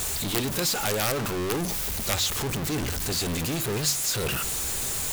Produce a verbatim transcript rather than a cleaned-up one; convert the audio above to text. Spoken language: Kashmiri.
ییٚلہِ تَس عیال روو تَس پھُٹ دِل تہٕ زِندگی گٔیَس ژھٔر.